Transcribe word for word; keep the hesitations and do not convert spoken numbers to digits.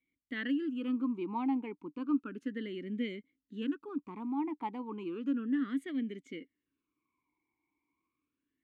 தரையில் இறங்கும் விமானங்கள் புத்தகம் படிச்சதுல இருந்து எனக்கும் தரமான கதை ஒண்ணு எழுதணும்னு ஆசை வந்துருச்சு.